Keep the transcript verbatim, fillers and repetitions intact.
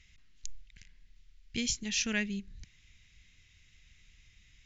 песня шурави